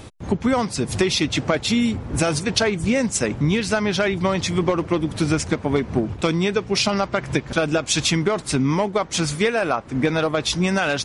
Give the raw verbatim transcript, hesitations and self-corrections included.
Kupujący w tej sieci płacili zazwyczaj więcej niż zamierzali w momencie wyboru produktu ze sklepowej półki. To niedopuszczalna praktyka, która dla przedsiębiorcy mogła przez wiele lat generować nienależne